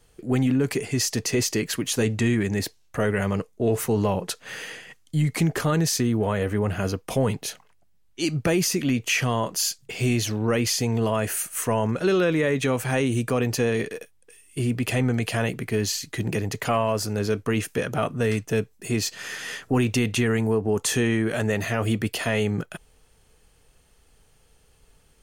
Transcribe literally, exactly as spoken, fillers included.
when you look at his statistics, which they do in this program an awful lot, you can kind of see why everyone has a point. It basically charts his racing life from a little early age of, hey, he got into, he became a mechanic because he couldn't get into cars, and there's a brief bit about the, the his what he did during World War Two, and then how he became